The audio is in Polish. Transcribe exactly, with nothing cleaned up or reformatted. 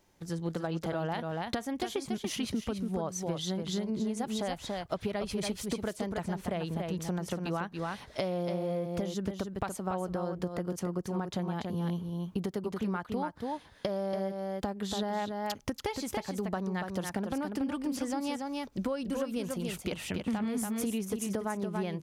zbudowali te role. Czasem też szliśmy, szliśmy pod włos, wiesz, że, że nie zawsze opieraliśmy się w stu procentach na Frey, na tym, co nas robiła. E, też, żeby to pasowało do, do tego całego tłumaczenia i, i do tego klimatu. E, także to też jest taka dłubanina aktorska. Na pewno w tym drugim sezonie było i dużo więcej niż w pierwszym. Tam jest Ciri zdecydowanie więcej.